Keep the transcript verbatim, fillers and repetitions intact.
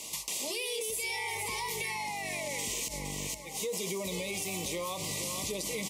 We stand under! The kids are doing an amazing job. Just